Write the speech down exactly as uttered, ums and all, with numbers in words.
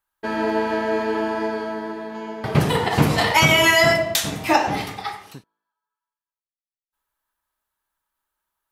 And cut.